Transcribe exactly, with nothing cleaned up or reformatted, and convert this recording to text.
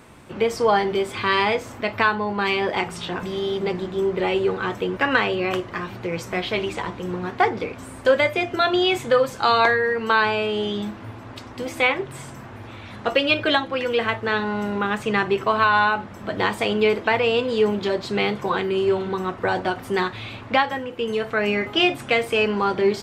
This one, this has the chamomile extract. Di nagiging dry yung ating kamay right after, especially sa ating mga toddlers. So that's it, mommies. Those are my two cents. Opinion ko lang po yung lahat ng mga sinabi ko, ha. Nasa inyo pa rin yung judgment kung ano yung mga products na gagamitin nyo for your kids kasi mothers